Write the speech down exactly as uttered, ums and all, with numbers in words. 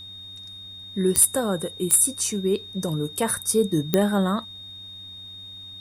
Le stade est situé dans le quartier de Berlin.